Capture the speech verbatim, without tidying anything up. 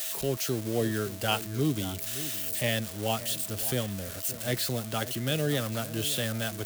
culture warrior dot movie and watch the film there. It's an excellent documentary, and I'm not just saying that